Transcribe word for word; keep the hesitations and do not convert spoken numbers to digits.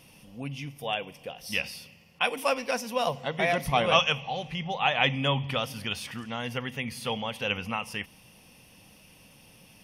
would you fly with Gus? Yes. I would fly with Gus as well. I'd be a good pilot. Uh, of all people, I, I know Gus is going to scrutinize everything so much that if it's not safe